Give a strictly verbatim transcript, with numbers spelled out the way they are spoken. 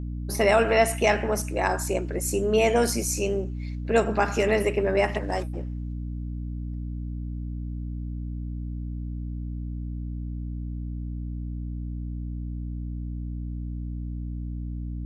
Me gustaría volver a esquiar como esquiaba siempre, sin miedos y sin preocupaciones de que me voy a hacer daño.